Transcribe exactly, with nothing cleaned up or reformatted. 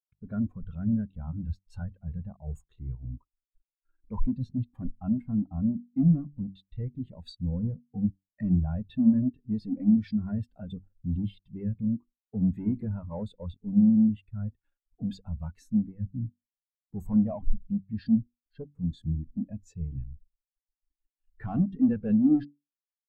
begann vor dreihundert Jahren das Zeitalter der Aufklärung. Doch geht es nicht von Anfang an immer und täglich aufs Neue um Enlightenment, wie es im Englischen heißt, also Lichtwerdung, um Wege heraus aus Unmündigkeit, ums Erwachsenwerden, wovon ja auch die biblischen Schöpfungsmythen erzählen. Kant in der Berlinischen